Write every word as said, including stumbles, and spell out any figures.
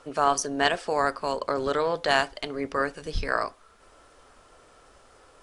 involves the metaphorical or literal death and rebirth of the hero.